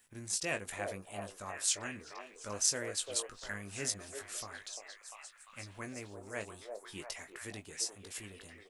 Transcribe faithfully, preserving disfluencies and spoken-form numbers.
But instead of having any thought of surrender, Belisarius was preparing his men for fight. And when they were ready, he attacked Vitiges and defeated him.